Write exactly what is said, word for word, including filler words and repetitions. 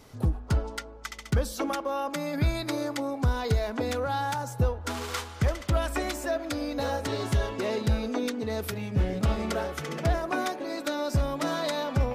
Mesuma ba mi hini mu ma ye me rasto. Empress sem ni na ye yini ni free me.